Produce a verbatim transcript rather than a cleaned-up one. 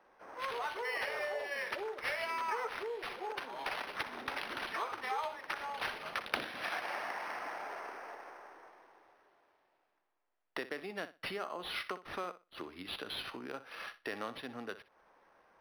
Der Berliner Tierausstopfer, so hieß das früher, der neunzehnhundert